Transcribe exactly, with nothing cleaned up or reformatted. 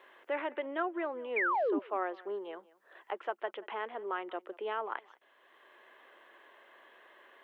There had been no real news so far as we knew, except that Japan had lined up with the Allies.